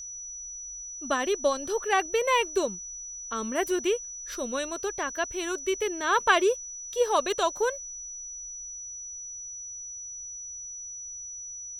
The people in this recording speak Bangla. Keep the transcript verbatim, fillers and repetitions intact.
বাড়ি বন্ধক রাখবে না একদম। আমরা যদি সময়মতো টাকা ফেরত দিতে না পারি কী হবে তখন?